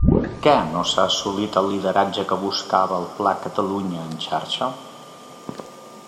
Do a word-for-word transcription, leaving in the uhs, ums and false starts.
Per què no s'ha assolit el lideratge que buscava el Pla Catalunya en xarxa?